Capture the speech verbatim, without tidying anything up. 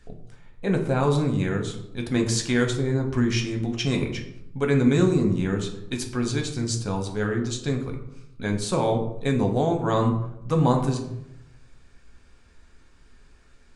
In a thousand years, it makes scarcely an appreciable change, but in a million years, its persistence tells very distinctly. And so, in the long run, the month is